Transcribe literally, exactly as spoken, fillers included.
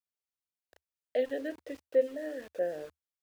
È una notte stellata!